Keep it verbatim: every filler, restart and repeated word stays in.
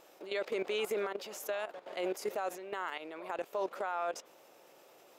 the European Bees in Manchester in two thousand nine, and we had a full crowd